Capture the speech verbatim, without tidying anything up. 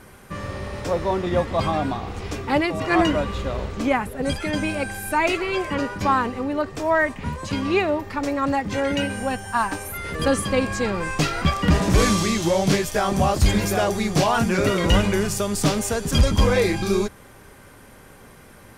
We're going to Yokohama. And it's going to show. Yes, and it's going to be exciting and fun. And we look forward to you coming on that journey with us. So stay tuned. When we roam, it's down wild streets that we wander, under some sunsets in the gray blue.